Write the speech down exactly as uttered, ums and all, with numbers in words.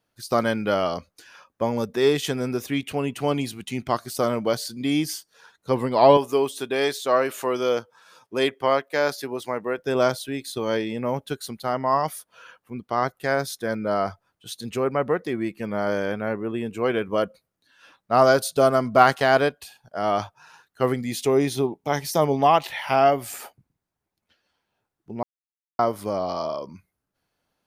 Pakistan and uh, Bangladesh, and then the three twenty twenties between Pakistan and West Indies. Covering all of those today. Sorry for the late podcast. It was my birthday last week, so I, you know, took some time off from the podcast and uh, just enjoyed my birthday week, and I and I really enjoyed it. But now that's done, I'm back at it, uh, covering these stories. So Pakistan will not have will not have. Um,